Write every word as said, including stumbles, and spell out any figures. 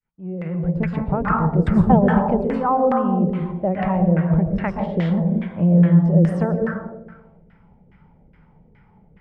And protect your pocketbook as well, because we all need that kind of protection, and uh, certain